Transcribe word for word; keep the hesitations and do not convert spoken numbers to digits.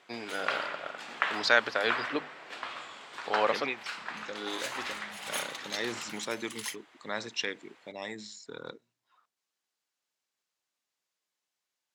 إمم. آآ المساعد بتاع يورجن كلوب وهو يا رفض؟ ابني ده الأهلي كان كان عايز مساعد يورجن كلوب، وكان عايز تشافي، وكان عايز